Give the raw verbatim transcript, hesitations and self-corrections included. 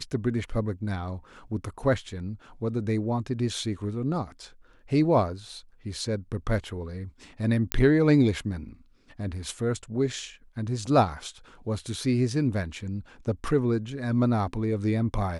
the British public now with the question whether they wanted his secret or not. He was, he said perpetually, an imperial Englishman, and his first wish and his last was to see his invention the privilege and monopoly of the empire.